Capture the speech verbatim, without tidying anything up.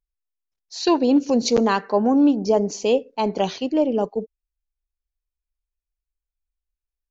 Sovint funcionà com un mitjancer entre Hitler i la cúpula.